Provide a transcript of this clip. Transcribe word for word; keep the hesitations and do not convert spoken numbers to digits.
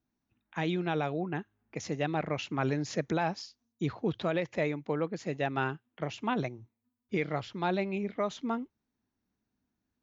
hay una laguna que se llama Rosmalense Place y justo al este hay un pueblo que se llama Rosmalen. Y Rosmalen y Rosman